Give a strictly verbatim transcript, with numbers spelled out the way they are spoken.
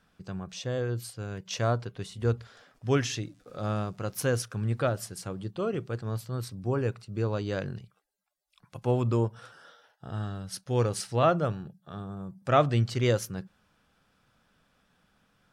и там общаются, чаты, то есть идет больший э, процесс коммуникации с аудиторией, поэтому она становится более к тебе лояльной. По поводу э, спора с Владом, э, правда интересно.